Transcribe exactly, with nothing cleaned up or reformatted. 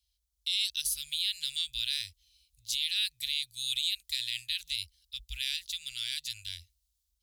एह् असमिया नमां ब'रा ऐ जेह्ड़ा ग्रेगोरियन कैलेंडर दे अप्रैल च मनाया जंदा ऐ।